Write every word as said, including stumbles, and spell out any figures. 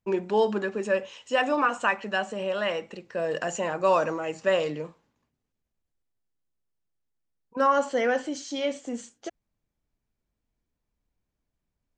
filme bobo, depois você vai... Você já viu o Massacre da Serra Elétrica, assim, agora, mais velho? Nossa, eu assisti esses